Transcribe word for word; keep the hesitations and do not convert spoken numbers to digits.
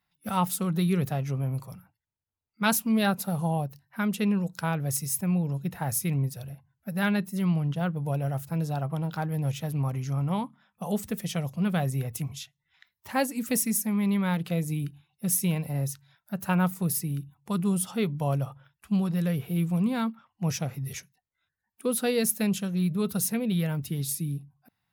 یا افسردگی رو تجربه میکنن. مسمومیت حاد همچنین رو قلب و سیستم عروقی تاثیر میذاره و در نتیجه منجر به بالا رفتن ضربان قلب ناشی از ماریجوانا و افت فشار خون وضعیتی میشه. تضعیف سیستم ایمنی مرکزی یا سی ان اس و تنفسی با دوزهای بالا تو مدل‌های حیوانی هم مشاهده شده. دوزهای استنشاقی دو تا سه میلی گرم تی اچ سی